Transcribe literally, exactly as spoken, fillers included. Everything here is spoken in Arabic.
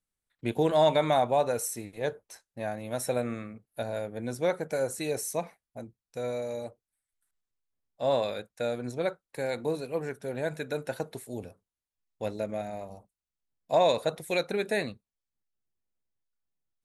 بيكون اه جمع بعض اساسيات. يعني مثلا آه بالنسبه لك انت سي اس صح انت؟ اه انت بالنسبه لك جزء الاوبجكت اورينتد ده انت خدته في اولى ولا ما؟ اه خدته في اولى الترم التاني.